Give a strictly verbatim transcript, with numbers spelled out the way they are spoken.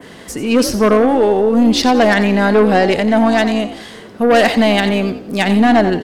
يصبروا وإن شاء الله يعني ينالوها، لأنه يعني هو إحنا يعني يعني هنا